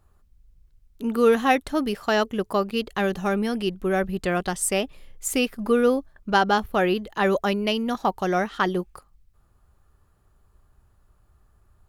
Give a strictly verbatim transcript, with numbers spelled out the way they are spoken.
গুৰহাৰ্থ বিষয়ক লোকগীত আৰু ধৰ্মীয় গীতবোৰৰ ভিতৰত আছে শিখ গুৰু বাবা ফৰিদ আৰু অন্যান্যসকলৰ শালুক।